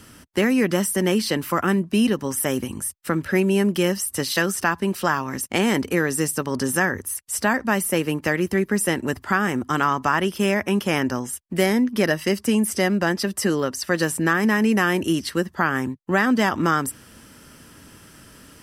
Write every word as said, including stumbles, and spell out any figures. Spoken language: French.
They're your destination for unbeatable savings. From premium gifts to show-stopping flowers and irresistible desserts. Start by saving thirty-three percent with Prime on all body care and candles. Then get a fifteen-stem bunch of tulips for just nine ninety-nine each with Prime. Round out Mom's